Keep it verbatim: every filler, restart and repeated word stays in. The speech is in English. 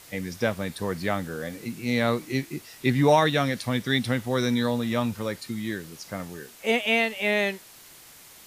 aim is definitely towards younger. And, you know, if, if you are young at twenty-three and twenty-four, then you're only young for like two years. It's kind of weird. And, and, and